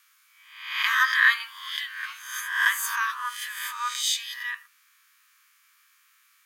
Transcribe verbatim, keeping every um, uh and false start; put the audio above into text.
Er hat einen guten Ruf als Fachmann für Vorgeschichte.